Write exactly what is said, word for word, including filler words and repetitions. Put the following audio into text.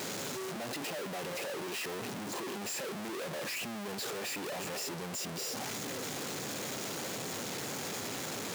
Multiplied by the flat ratio, we could in fact build about three million square feet of residencies.